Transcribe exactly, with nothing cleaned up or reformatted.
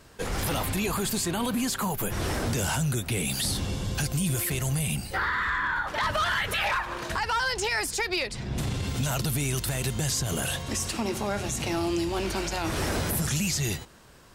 Vanaf drie augustus in alle bioscopen. The Hunger Games. Het nieuwe fenomeen. No! I volunteer! I volunteer as tribute. Naar de wereldwijde bestseller. There's twenty-four of us, Gail. Only one comes out. Verliezen